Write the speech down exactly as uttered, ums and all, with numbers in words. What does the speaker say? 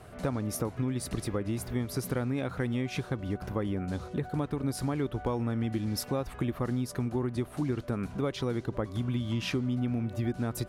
Там они столкнулись с противодействием со стороны охраняющих объект военных. Легкомоторный самолет упал на мебельный склад в калифорнийском городе Фуллертон. Два человека погибли, еще минимум девятнадцать